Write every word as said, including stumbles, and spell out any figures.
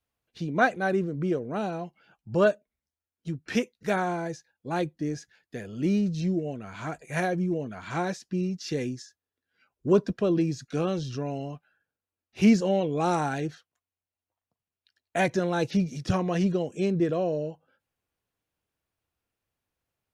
He might not even be around, but you pick guys like this that lead you on a high, have you on a high-speed chase with the police, guns drawn. He's on live, acting like he, he talking about he gonna end it all.